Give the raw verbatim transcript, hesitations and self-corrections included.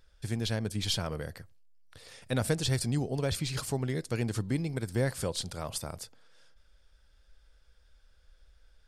te vinden zijn met wie ze samenwerken. En Aventus heeft een nieuwe onderwijsvisie geformuleerd waarin de verbinding met het werkveld centraal staat.